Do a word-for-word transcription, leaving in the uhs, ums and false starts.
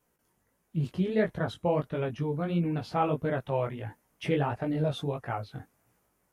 Il killer trasporta la giovane in una sala operatoria, celata nella sua casa.